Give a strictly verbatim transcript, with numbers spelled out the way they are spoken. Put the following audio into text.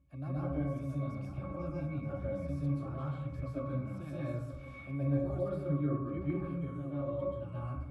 Another person was countless and others since Rashi took them and says, in the course of your rebuking your fellow, do not